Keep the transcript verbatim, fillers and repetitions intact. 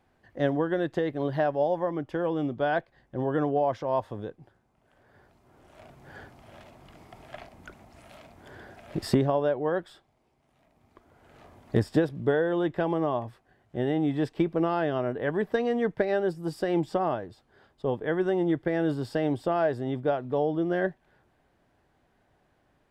And we're going to take and have all of our material in the back, and we're going to wash off of it. You see how that works? It's just barely coming off. And then you just keep an eye on it. Everything in your pan is the same size. So if everything in your pan is the same size and you've got gold in there,